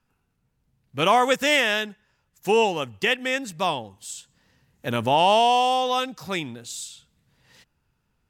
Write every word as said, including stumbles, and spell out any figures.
but are within full of dead men's bones and of all uncleanness.